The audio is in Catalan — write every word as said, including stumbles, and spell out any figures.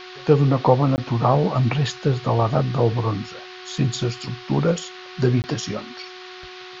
Es tracta d'una cova natural amb restes de l'edat del bronze, sense estructures d'habitacions.